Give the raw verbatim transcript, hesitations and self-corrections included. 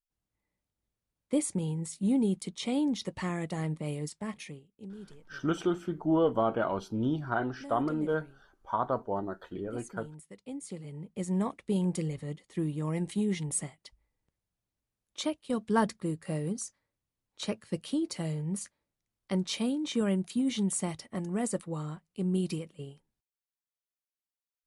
This means you need to change the Paradigm Veos battery immediately. Schlüsselfigur war der aus Nieheim stammende Paderborner Kleriker. This means that insulin is not being delivered through your infusion set. Check your blood glucose, check for ketones, and change your infusion set and reservoir immediately.